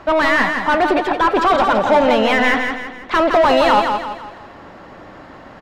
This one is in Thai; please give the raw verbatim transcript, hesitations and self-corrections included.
ต้องมาความรับผิดชอบจากสังคมอะไรเงี้ยนะทำตัวอย่างนี้เหรอ